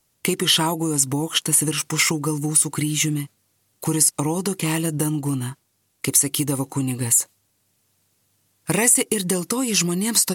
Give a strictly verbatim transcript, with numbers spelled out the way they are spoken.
kaip išaugo jos bokštas virš pušų galvų su kryžiumi, kuris rodo kelią danguna, kaip sakydavo kunigas. Rasi ir dėl to jį žmonėms